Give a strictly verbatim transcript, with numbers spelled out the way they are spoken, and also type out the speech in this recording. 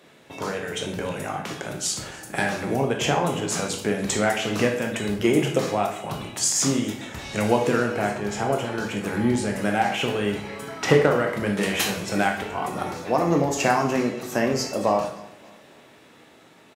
operators and building occupants. And one of the challenges has been to actually get them to engage with the platform, to see you know, what their impact is, how much energy they're using, and then actually take our recommendations and act upon them. One of the most challenging things about